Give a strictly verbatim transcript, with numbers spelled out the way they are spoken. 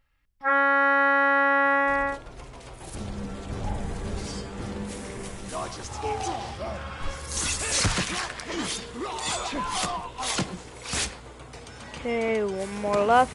Just hit. Okay, one more left.